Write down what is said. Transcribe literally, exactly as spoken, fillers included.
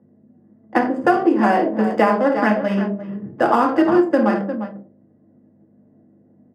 At the Stealthy Hut, the staff are friendly, the octopus the much